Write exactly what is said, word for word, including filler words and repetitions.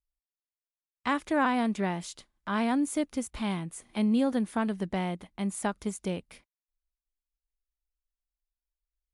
After I undressed, I unzipped his pants and kneeled in front of the bed and sucked his dick.